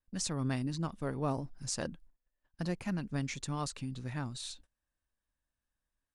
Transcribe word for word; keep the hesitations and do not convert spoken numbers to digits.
"Mister Romaine is not very well," I said, "and I cannot venture to ask you into the house."